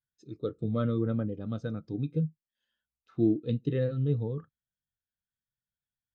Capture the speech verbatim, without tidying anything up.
el cuerpo humano de una manera más anatómica, tú entrenas mejor,